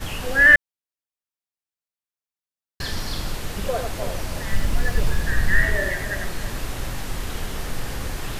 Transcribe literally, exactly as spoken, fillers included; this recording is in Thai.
เพราะว่ากด